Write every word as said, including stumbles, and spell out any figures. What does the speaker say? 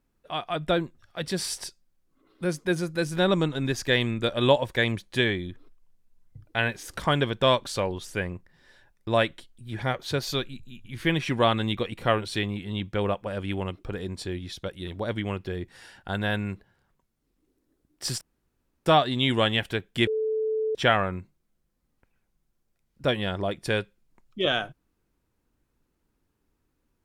I, I don't. I just there's there's a, there's an element in this game that a lot of games do, and it's kind of a Dark Souls thing. Like you have, so, so you, you finish your run and you got your currency and you and you build up whatever you want to put it into. You spec, you know, whatever you want to do, and then to start your new run, you have to give Charon, don't you? Like to yeah.